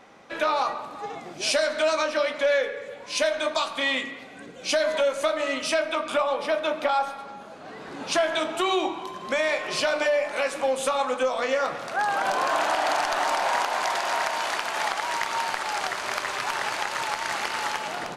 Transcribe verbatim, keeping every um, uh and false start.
Chef de la majorité, chef de parti, chef de famille, chef de clan, chef de caste, chef de tout, mais jamais responsable de rien.